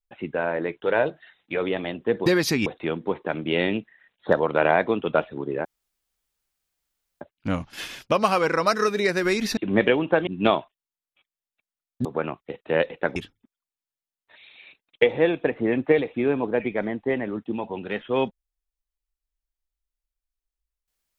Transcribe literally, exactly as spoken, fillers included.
cita electoral y obviamente pues Debe seguir. la cuestión pues también se abordará con total seguridad. No. Vamos a ver, ¿Román Rodríguez debe irse? ¿Me pregunta a mí? No. Bueno, este, está aquí. Es el presidente elegido democráticamente en el último Congreso